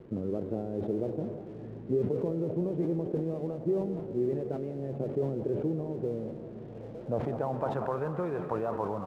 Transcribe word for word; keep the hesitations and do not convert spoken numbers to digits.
No, el Barça es el Barça. Y después con el dos uno sí que hemos tenido alguna acción y viene también esa acción, el tres uno, que nos quita un pase por dentro y después ya, pues bueno,